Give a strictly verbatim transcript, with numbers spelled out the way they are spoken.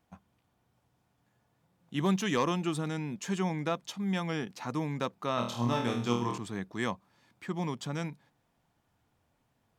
이번 주 여론조사는 최종응답 천 명을 자동응답과 전화 면접으로 조사했고요. 표본 오차는